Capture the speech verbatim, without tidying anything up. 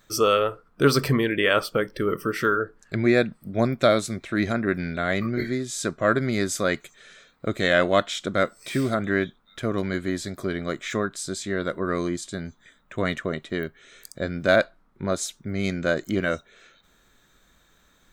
There's a, there's a community aspect to it for sure. And we had one thousand three hundred nine movies, so part of me is like, okay, I watched about two hundred total movies, including like shorts this year that were released in twenty twenty-two, and that must mean that, you know,